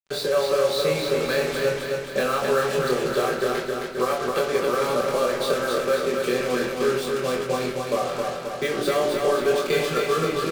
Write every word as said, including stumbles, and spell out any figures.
L L C for the management and operations of the Doctor Robert W. Brown Aquatic Center effective January first, twenty twenty-five. Be it resolved, the Board of Education approves